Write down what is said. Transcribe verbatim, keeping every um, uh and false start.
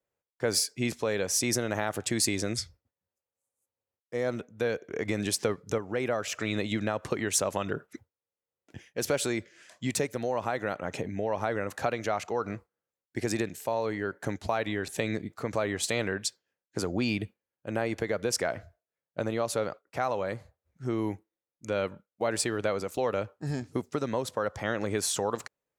because he's played a season and a half or two seasons. And the again, just the the radar screen that you now put yourself under. Especially, you take the moral high ground, okay, moral high ground of cutting Josh Gordon because he didn't follow your, comply to your thing, comply to your standards because of weed. And now you pick up this guy. And then you also have Callaway, who, the wide receiver that was at Florida, mm-hmm. who for the most part, apparently has sort of